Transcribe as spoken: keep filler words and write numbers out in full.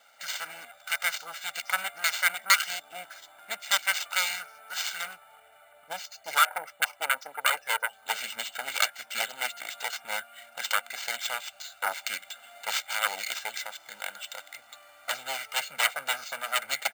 Bisschen Katastrophenpfiffer mit Messer, mit Macheten, mit Pfefferspray, ist schlimm. Nicht die Herkunft macht jemand zum Gewalttäter. Was ich nicht völlig akzeptieren möchte, ist, dass eine, eine Stadtgesellschaft aufgibt, dass es Parallelgesellschaften in einer Stadt gibt. Also wir sprechen davon, dass es so eine Art Wicked